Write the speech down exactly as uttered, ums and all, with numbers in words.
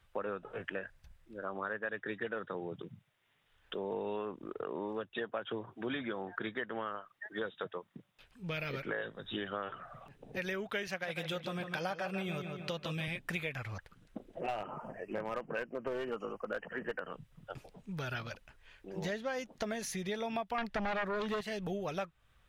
પડ્યો હતો, એટલે જરા મારે ત્યારે ક્રિકેટર થવું હતું. તો વચ્ચે પાછું ભૂલી ગયો, હું ક્રિકેટમાં વ્યસ્ત હતો. બરાબર. એટલે પછી હા, એટલે એવું કહી શકાય કે જો તમે કલાકાર નહીં હોત તો તમે ક્રિકેટર હોત. હા, એટલે મારો પ્રયત્ન તો એ જ હતો, કદાચ ક્રિકેટર હોત. બરાબર. જયેશભાઈ, તમે સિરિયલોમાં પણ તમારા રોલ જે છે બહુ અલગ